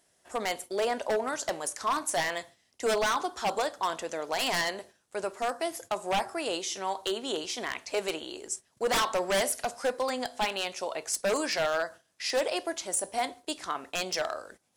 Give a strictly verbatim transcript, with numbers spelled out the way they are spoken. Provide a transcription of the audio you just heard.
permits landowners in Wisconsin to allow the public onto their land for the purpose of recreational aviation activities, without the risk of crippling financial exposure should a participant become injured.